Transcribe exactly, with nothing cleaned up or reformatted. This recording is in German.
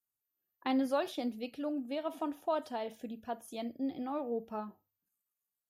Eine solche Entwicklung wäre von Vorteil für die Patienten in Europa.